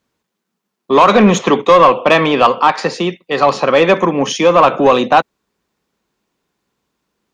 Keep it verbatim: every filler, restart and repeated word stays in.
L'òrgan instructor del Premi del Accessit és el Servei de Promoció de la Qualitat.